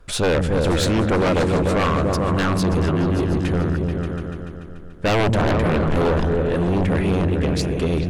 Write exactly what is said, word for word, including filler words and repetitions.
Sir has received a letter from France announcing his immediate return. Valentine turned pale and leaned her hand against the gate.